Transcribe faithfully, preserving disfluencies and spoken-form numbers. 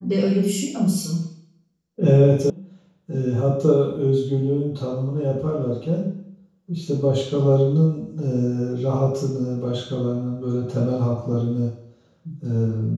De öyle düşünüyor musun? Evet. E, hatta özgürlüğün tanımını yaparlarken işte başkalarının e, rahatını, başkalarının böyle temel haklarını